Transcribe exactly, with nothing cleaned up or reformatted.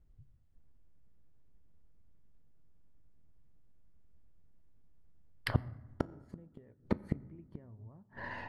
simply क्या हुआ